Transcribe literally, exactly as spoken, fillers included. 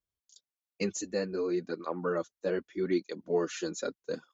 Incidentally, the number of therapeutic abortions at the